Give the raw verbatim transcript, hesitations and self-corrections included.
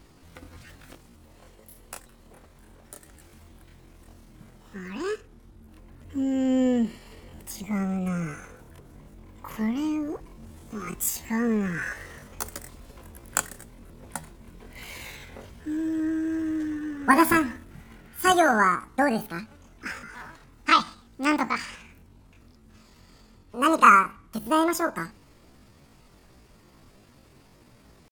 あれ？うーん、違うな。これは違うな。うーん。和田さん、作業はどうですか？はい、なんとか。何か手伝いましょうか？